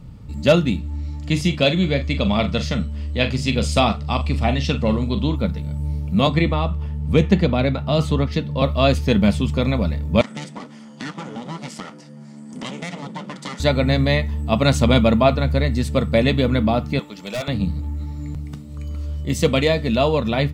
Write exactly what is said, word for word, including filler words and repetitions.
जल्दी किसी करीबी व्यक्ति का मार्गदर्शन या किसी का साथ आपकी फाइनेंशियल प्रॉब्लम को दूर कर देगा। नौकरी में आप वित्त के बारे में असुरक्षित और अस्थिर महसूस करने वाले हैं। चर्चा करने में अपना समय बर्बाद न करें, जिस पर पहले भी हमने बात की और कुछ मिला नहीं है। इससे बढ़िया है कि लव और लाइफ